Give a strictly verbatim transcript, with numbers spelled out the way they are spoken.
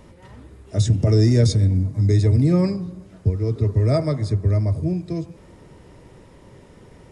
hace un par de días en, en Bella Unión, por otro programa, que es el programa Juntos.